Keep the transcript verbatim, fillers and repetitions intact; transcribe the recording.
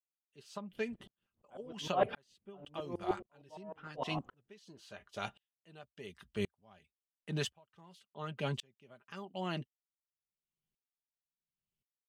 is something that also has spilled over and is impacting the business sector in a big, big way. In this podcast, I'm going to give an outline